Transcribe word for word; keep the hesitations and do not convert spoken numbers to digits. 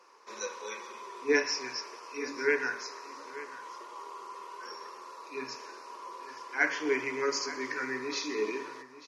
in that poetry. Yes, yes. He is very nice. He is very nice. Yes. Actually, he wants to become initiated.